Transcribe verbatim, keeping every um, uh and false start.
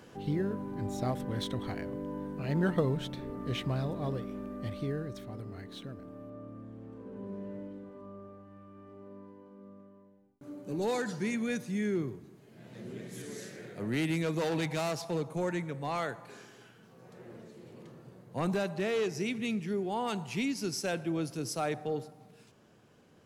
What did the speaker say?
here in Southwest Ohio. I am your host, Ishmael Ali, and here is Father Mike's sermon. The Lord be with you. And with your spirit. A reading of the Holy Gospel according to Mark. On that day, as evening drew on, Jesus said to his disciples,